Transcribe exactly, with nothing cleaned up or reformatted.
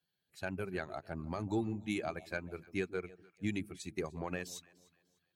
Alexander yang akan manggung di Alexander Theatre, University of Monash.